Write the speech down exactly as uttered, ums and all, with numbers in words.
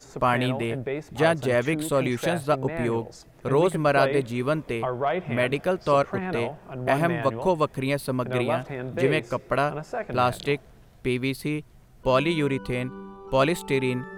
ਪਾਣੀ ਦੇ ਜਾਂ ਜੈਵਿਕ ਸੋਲਿਊਸ਼ਨਜ਼ ਦਾ ਉਪਯੋਗ ਰੋਜ਼ਮर्रा ਦੇ ਜੀਵਨ 'ਤੇ ਮੈਡੀਕਲ ਤੌਰ ਉੱਤੇ ਅਹਿਮ ਵੱਖੋ ਵੱਖਰੀਆਂ ਸਮੱਗਰੀਆਂ ਜਿਵੇਂ ਕੱਪੜਾ, ਪਲਾਸਟਿਕ, ਪੀ ਵੀ ਸੀ, ਪੌਲੀਯੂਰੀਥੇਨ, ਪੌਲੀਸਟੀਰੀਨ